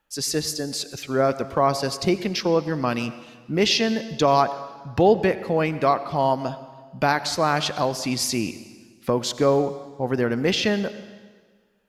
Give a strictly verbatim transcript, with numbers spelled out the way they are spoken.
assistance throughout the process. Take control of your money. mission dot bullbitcoin dot com backslash L C C. Folks, go over there to mission